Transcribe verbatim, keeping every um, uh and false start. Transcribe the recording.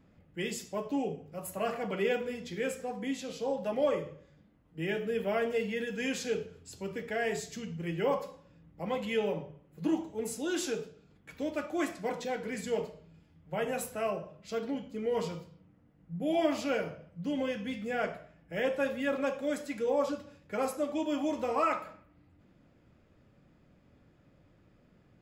Весь в поту, от страха бледный, через кладбище шел домой. Бедный Ваня еле дышит, спотыкаясь, чуть бредет по могилам. Вдруг он слышит, кто-то кость ворча грызет. Ваня стал, шагнуть не может. «Боже!» — думает бедняк, «это верно кости гложет красногубый вурдалак!»